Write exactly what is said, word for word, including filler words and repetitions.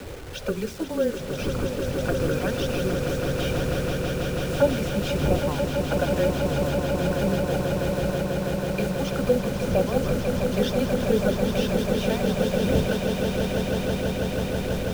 что в лесу было что что которое раньше жил лесничий. Сам лесничий пропал, а когда я избушка долго пустовала, лишь некоторые закончили случайно.